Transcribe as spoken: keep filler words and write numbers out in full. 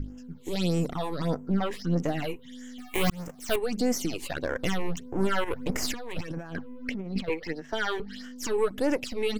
thing um, most of the day. And so we do see each other, and we're extremely good about communicating through the phone. So we're good at communicating